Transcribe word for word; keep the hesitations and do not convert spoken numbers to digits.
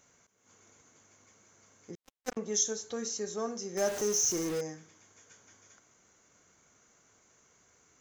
викинги шестой сезон девятая серия